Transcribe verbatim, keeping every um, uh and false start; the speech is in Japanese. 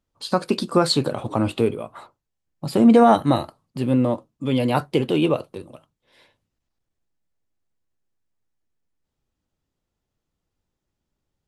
比較的詳しいから、他の人よりは。まあ、そういう意味では、まあ、自分の分野に合ってるといえば合ってるのかな。